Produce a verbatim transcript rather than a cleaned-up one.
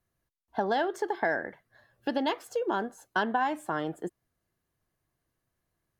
Hello to the herd. For the next two months, Unbiased Science is